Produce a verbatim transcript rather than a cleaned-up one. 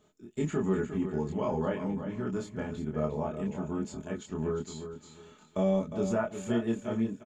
introverted people as well, right? I mean, we hear this bandied about a lot, introverts and extroverts. Uh, does that fit in? I mean,